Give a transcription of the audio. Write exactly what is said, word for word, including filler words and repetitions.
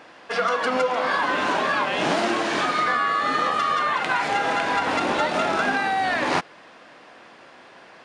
Un tour.